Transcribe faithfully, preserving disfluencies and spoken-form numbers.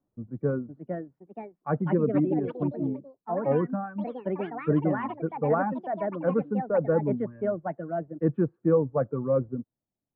It's because, it's because, because I could give a B B a twenty all the time, but again, but again, the, the last, ever since that Bedlam win, it just feels like the rugs. It just feels like the rugs.